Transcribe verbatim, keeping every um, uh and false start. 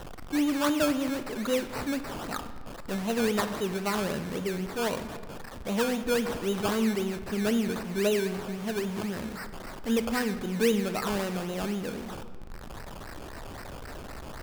Maybe one day you reach a great smith-shop, you're heavy enough to devour with your toil. The heavy blades resounding with tremendous blows and heavy hammers, and the clank and din of iron on the anvil.